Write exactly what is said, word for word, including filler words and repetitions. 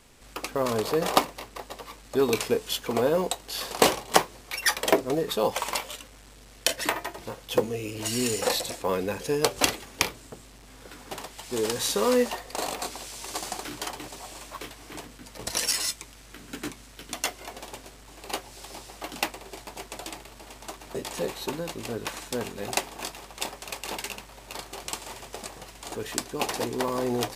prise in, the other clips come out, and it's off. That took me years to find that out. Do this side. It takes a little bit of fiddling, because you've got to line it